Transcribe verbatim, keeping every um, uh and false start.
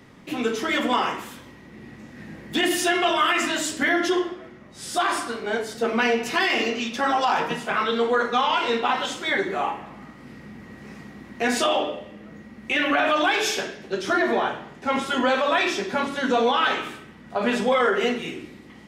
from the tree of life. This symbolizes spiritual sustenance to maintain eternal life. It's found in the Word of God and by the Spirit of God. And so, in Revelation, the tree of life comes through revelation, comes through the life of His Word in you.